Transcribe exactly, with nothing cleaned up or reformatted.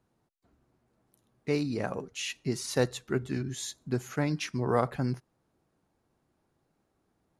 Ayouch is set to produce the French-Moroccan